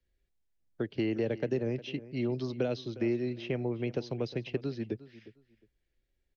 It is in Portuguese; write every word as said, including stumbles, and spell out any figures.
Porque ele era cadeirante e um dos braços dele ele tinha movimentação bastante reduzida.